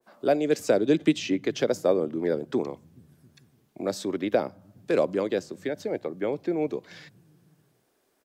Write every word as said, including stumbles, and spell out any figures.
l'anniversario del P C che c'era stato nel duemilaventuno. Un'assurdità, però abbiamo chiesto un finanziamento, l'abbiamo ottenuto.